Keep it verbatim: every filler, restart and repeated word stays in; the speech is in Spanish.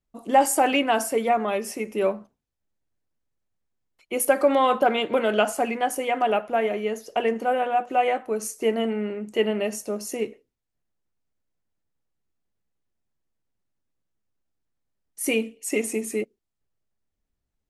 Las Salinas se llama el sitio. Y está como también, bueno, Las Salinas se llama la playa y es al entrar a la playa pues tienen, tienen esto, sí. Sí, sí, sí, sí.